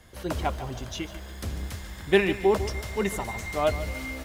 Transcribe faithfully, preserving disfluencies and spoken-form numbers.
संख्या पहुंची bureau report Odisha Bhaskar.